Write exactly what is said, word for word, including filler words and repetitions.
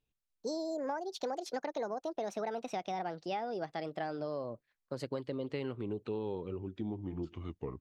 Y Modric, que Modric no creo que lo voten, pero seguramente se va a quedar banqueado y va a estar entrando consecuentemente en los minutos, en los últimos minutos de partido.